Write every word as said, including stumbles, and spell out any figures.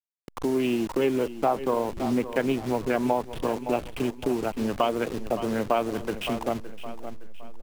cui quello è stato il meccanismo che ha mosso la scrittura. Mio padre è stato mio padre per cinquanta